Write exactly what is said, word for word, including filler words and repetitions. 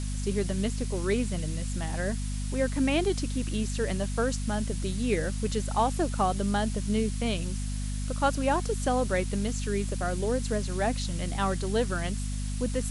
To hear the mystical reason in this matter, we are commanded to keep Easter in the first month of the year, which is also called the month of new things, because we ought to celebrate the mysteries of our Lord's resurrection and our deliverance with the